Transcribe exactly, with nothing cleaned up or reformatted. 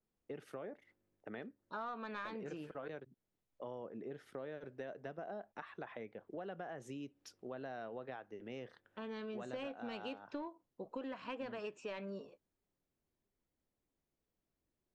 اير فراير. تمام. اه ما انا فالاير عندي. فراير اه الاير فراير ده ده بقى احلى حاجه، ولا بقى زيت ولا وجع دماغ انا من ولا ساعة ما بقى. جبته وكل حاجة مم. بقت يعني